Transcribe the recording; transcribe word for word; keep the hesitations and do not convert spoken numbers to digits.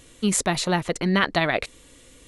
special effort in that direction.